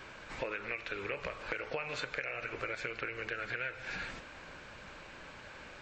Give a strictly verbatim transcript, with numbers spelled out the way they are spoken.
o del norte de Europa. Pero ¿cuándo se espera la recuperación del turismo internacional?